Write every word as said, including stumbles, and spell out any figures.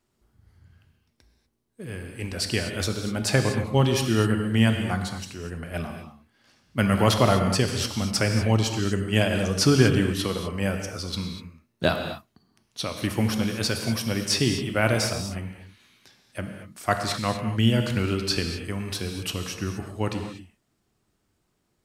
øh, end der sker. Altså, man taber den hurtige styrke mere end den langsomme styrke med alderen. Men man kunne også godt argumentere for, så skulle man træne den hurtige styrke mere allerede tidligere i livet, så der var mere, altså sådan... Ja. Så at blive funktionalitet, altså funktionalitet i hverdagssammenhæng er faktisk nok mere knyttet til evnen til at udtrykke styrke hurtigt